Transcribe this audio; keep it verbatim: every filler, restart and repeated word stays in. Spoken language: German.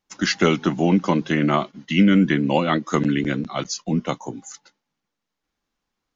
Aufgestellte Wohncontainer dienen den Neuankömmlingen als Unterkunft.